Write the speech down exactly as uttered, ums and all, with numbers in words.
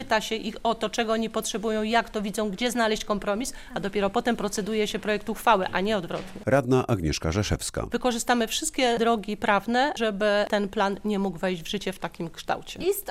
pyta się ich o to, czego oni potrzebują, jak to widzą, gdzie znaleźć kompromis, a dopiero potem proceduje się projekt uchwały, a nie odwrotnie. Radna Agnieszka Rzeszewska. Wykorzystamy wszystkie drogi prawne, żeby ten plan nie mógł wejść w życie w takim kształcie.